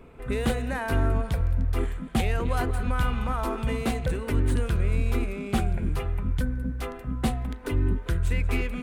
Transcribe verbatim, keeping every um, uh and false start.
Hear now, hear what my mommy do to me. She give